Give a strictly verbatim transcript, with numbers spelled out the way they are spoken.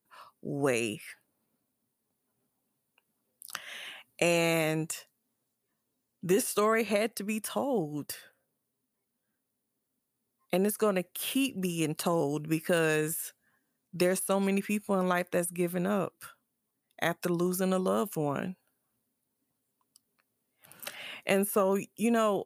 way. And this story had to be told. And it's going to keep being told because there's so many people in life that's giving up after losing a loved one. And so, you know,